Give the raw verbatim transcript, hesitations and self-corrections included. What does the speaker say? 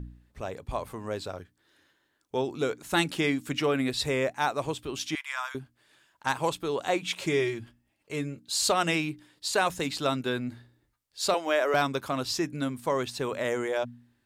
play, apart from Rezo. Well, look, thank you for joining us here at the Hospital Studio, at Hospital H Q in sunny southeast London, somewhere around the kind of Sydenham, Forest Hill area.